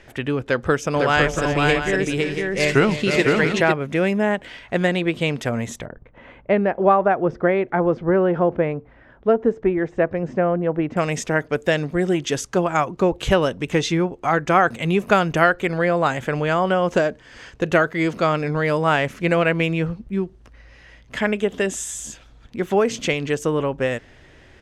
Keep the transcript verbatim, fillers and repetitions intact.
to do with their personal their lives personal and behaviors. behaviors. And true. He did true. a great job of doing that. And then he became Tony Stark. And that, while that was great, I was really hoping, let this be your stepping stone. You'll be Tony Stark, but then really just go out, go kill it, because you are dark, and you've gone dark in real life. And we all know that the darker you've gone in real life, you know what I mean? You, you kind of get this, your voice changes a little bit.